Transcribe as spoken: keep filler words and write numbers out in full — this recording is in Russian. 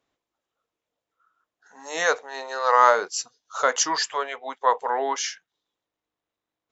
нет мне не нравится хочу что нибудь попроще